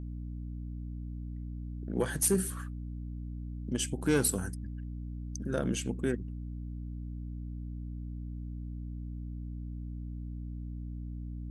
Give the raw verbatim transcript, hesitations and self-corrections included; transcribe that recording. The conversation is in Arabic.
واحد صفر. مش مقياس واحد صفر. لا مش مقياس.